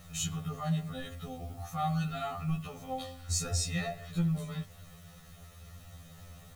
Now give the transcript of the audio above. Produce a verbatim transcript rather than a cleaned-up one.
przygotowanie projektu uchwały na lutową sesję. W tym momencie